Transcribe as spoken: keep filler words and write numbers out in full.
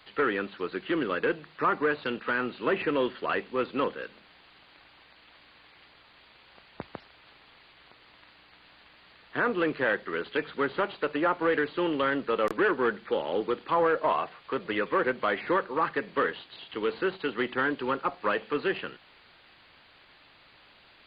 experience was accumulated, progress in translational flight was noted. Handling characteristics were such that the operator soon learned that a rearward fall with power off could be averted by short rocket bursts to assist his return to an upright position.